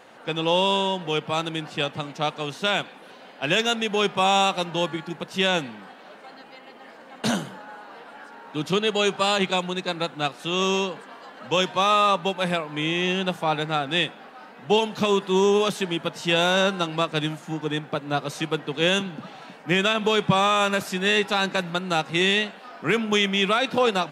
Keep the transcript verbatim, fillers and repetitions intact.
กันลมบอยปานามินเชียทางชาเกาเซมอะไรงั้นมีบอยปากันโดบิตุปัจเจียนดูชนในบอยปาฮิกามุนิกันรัตนักสูบอยปาบอมเฮร์มีนฟาเลนานี่บอมเข้าตัวสิมีปัจเจียนนังมากันดิมฟูกันดิมปัตนักสิบันตุกเอ็นนี่นั่นบอยปานักสิเนจานกันมันนักเฮริมมุยมีไรถ้อยนัก